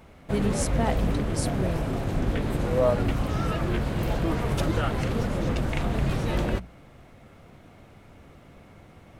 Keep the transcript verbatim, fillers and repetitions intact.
Then he spat into the spring.